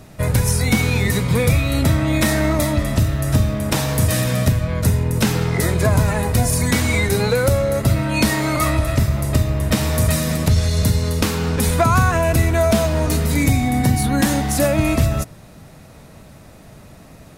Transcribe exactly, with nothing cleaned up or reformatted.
See the pain in you, and I can see the love in you. Fighting all the demons will take.